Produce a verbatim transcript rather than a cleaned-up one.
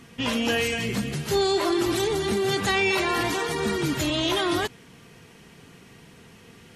இல்லை